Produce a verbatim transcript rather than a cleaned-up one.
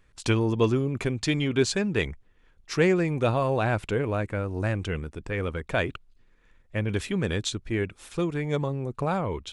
Still the balloon continued ascending, trailing the hull after like a lantern at the tail of a kite, and in a few minutes appeared floating among the clouds.